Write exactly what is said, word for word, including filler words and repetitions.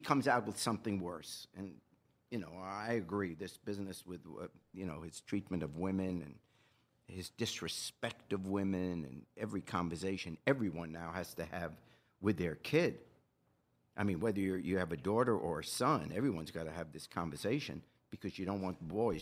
comes out with something worse. And, you know, I agree. This business with, uh, you know, his treatment of women and his disrespect of women and every conversation everyone now has to have with their kid. I mean, whether you're, you have a daughter or a son, everyone's got to have this conversation because you don't want boys